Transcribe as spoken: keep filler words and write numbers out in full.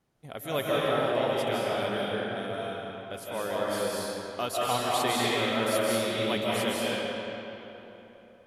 Yeah, I feel like our has gotten better uh, as far as us conversating, us being, like you said,